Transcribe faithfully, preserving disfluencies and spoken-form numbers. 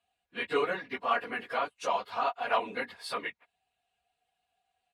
littoral department کا چوتھا اراؤنڈڈ سمٹ